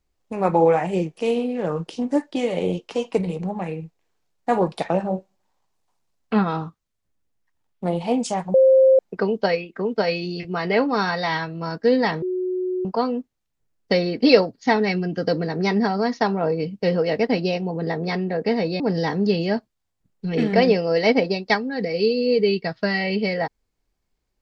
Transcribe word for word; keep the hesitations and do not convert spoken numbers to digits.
Nhưng mà bù lại thì cái lượng kiến thức với lại cái kinh nghiệm của mày nó vượt trội hơn. Ờ, Mày thấy sao không? cũng tùy cũng tùy mà nếu mà làm mà cứ làm có thì thí dụ sau này mình từ từ mình làm nhanh hơn á, xong rồi tùy thuộc vào cái thời gian mà mình làm nhanh rồi cái thời gian mình làm gì á, thì có Ừ. nhiều người lấy thời gian trống đó để đi cà phê hay là